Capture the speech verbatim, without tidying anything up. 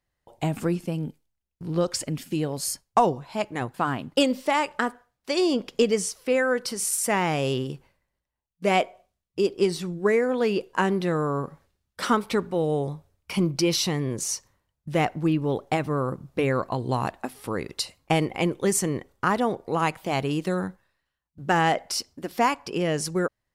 everything looks and feels. Oh, heck no. Fine. In fact, I think it is fairer to say that it is rarely under comfortable conditions that we will ever bear a lot of fruit. And and listen, I don't like that either. But the fact is, we're